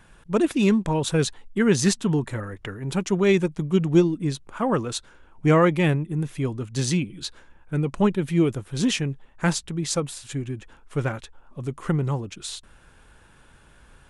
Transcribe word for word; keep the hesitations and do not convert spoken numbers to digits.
But if the impulse has irresistible character in such a way that the good will is powerless, we are again in the field of disease, and the point of view of the physician has to be substituted for that of the criminologist.